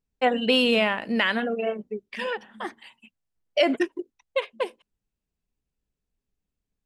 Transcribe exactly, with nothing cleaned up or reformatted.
El día, nada, no lo voy a decir. Entonces,